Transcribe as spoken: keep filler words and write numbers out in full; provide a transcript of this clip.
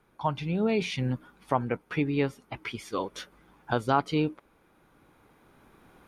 Continuation from the previous episode, Hazati